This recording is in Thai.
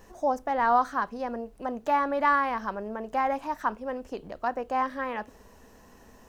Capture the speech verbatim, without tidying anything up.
โพสต์ไปแล้วอะค่ะพี่แยมมันมันแก้ไม่ได้อะค่ะมันมันแก้ได้แค่คำที่มันผิดเดี๋ยวก็ไปแก้ให้แล้ว